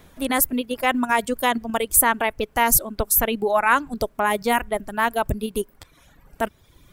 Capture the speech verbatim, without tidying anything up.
Dinas Pendidikan mengajukan pemeriksaan rapid test untuk seribu orang untuk pelajar dan tenaga pendidik.